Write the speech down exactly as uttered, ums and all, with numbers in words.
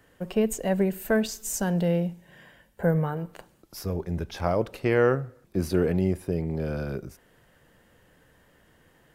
For kids every first Sunday per month. So in the childcare, is there anything uh,